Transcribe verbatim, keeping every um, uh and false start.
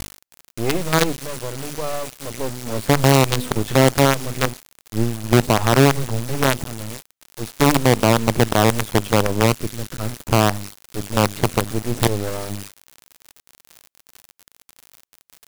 यही भाई इतना गर्मी का मतलब मौसम है, मैं सोच रहा था मतलब ये ये पहाड़ों में घूमने गया था मैं, उसके ही मैं बारे मतलब बारे में सोच रहा था, वहाँ कितना ठंड था, कितना अच्छी प्रकृति थे वहाँ।